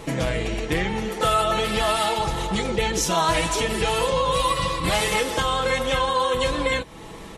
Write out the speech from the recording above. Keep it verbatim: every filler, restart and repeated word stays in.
Ngày đêm ta bên nhau những đêm dài chiến đấu, ngày đêm ta bên nhau những đêm